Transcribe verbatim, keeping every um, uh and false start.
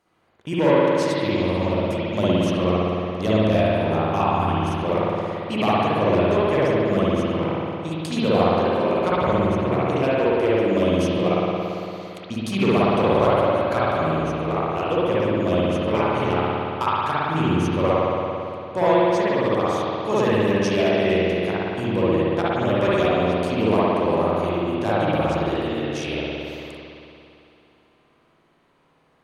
I volt si scrivono con la T maiuscola, gli ampere con la A maiuscola, i watt con la W maiuscola, i kilowatt con la K maiuscola e la W maiuscola, i kilowattora con la K minuscola, la W maiuscola e la H minuscola. Poi, secondo passo, cos'è l'energia elettrica? In bolletta noi paghiamo il kilowattora che è l'unità di base dell'energia.